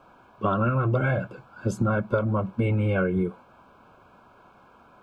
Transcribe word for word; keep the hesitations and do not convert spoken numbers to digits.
Banana bread. A sniper might be near you.